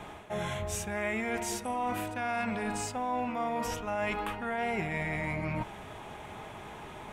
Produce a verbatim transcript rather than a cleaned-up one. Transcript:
Say it soft and it's almost like praying.